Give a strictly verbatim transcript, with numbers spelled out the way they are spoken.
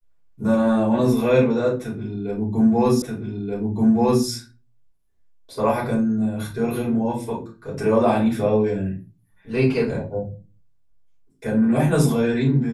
ده انا وانا صغير بدأت بال- بالجمباز بال- بالجمباز. بصراحة كان اختيار غير موفق، كانت رياضة عنيفة أوي يعني. ليه كده؟ كان من واحنا صغيرين